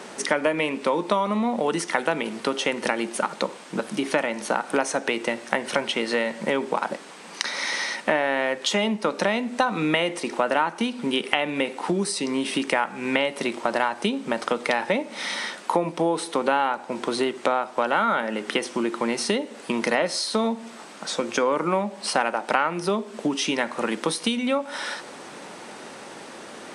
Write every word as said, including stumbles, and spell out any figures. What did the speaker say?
Riscaldamento autonomo o riscaldamento centralizzato. La differenza la sapete, in francese è uguale. Eh, centotrenta metri quadrati, quindi M Q significa metri quadrati, mètre carré, composto da, composé par, voilà, les pièces vous les connaissez, ingresso, soggiorno, sala da pranzo, cucina con ripostiglio,